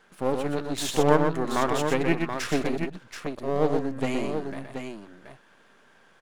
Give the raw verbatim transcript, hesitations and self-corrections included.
Fortunately stormed, remonstrated, entreated, all in vain.